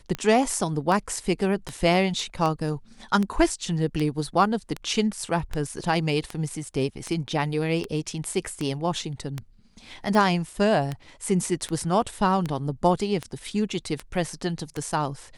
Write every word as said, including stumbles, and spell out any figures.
The dress on the wax figure at the fair in Chicago unquestionably was one of the chintz wrappers that I made for Missus Davis in January eighteen sixty in Washington, and I infer, since it was not found on the body of the fugitive President of the South,